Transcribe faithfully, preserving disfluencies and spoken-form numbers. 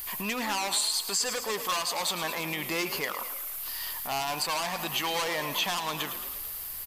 New house, specifically for us, also meant a new daycare. Uh, and so I had the joy and challenge of